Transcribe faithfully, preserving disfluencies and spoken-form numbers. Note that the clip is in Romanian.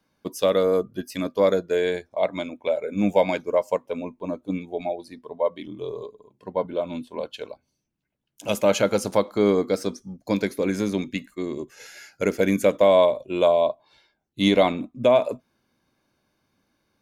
o țară deținătoare de arme nucleare. Nu va mai dura foarte mult până când vom auzi probabil, probabil anunțul acela. Asta așa ca să fac, ca să contextualizez un pic referința ta la Iran. Dar